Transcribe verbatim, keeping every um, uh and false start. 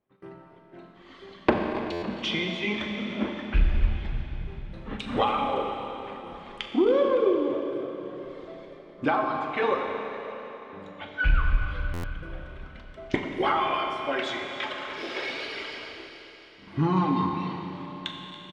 Cheesy. Wow. Woo! That one's a killer. Wow, that's spicy. Hmm.